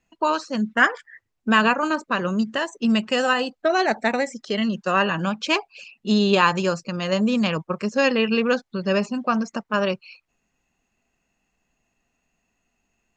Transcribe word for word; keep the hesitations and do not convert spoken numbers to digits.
puedo sentar, me agarro unas palomitas y me quedo ahí toda la tarde si quieren y toda la noche y adiós, que me den dinero, porque eso de leer libros, pues de vez en cuando está padre.